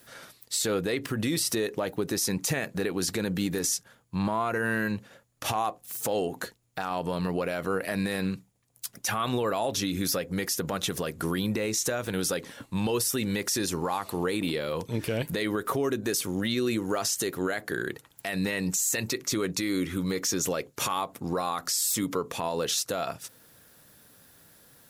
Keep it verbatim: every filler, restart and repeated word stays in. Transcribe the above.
So they produced it like with this intent that it was going to be this modern pop folk album or whatever. And then Tom Lord-Alge, who's like mixed a bunch of like Green Day stuff, and it was like mostly mixes rock radio. Okay. They recorded this really rustic record and then sent it to a dude who mixes like pop, rock, super polished stuff.